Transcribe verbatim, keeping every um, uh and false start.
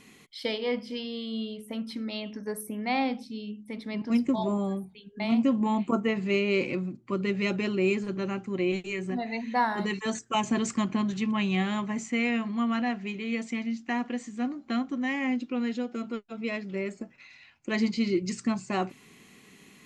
cheia de sentimentos, assim, né? De sentimentos Muito bons, bom, assim, né? muito bom poder ver, poder ver a beleza da natureza, Não é poder verdade? ver os pássaros cantando de manhã, vai ser uma maravilha. E assim, a gente estava precisando tanto, né? A gente planejou tanto uma viagem dessa para a gente descansar,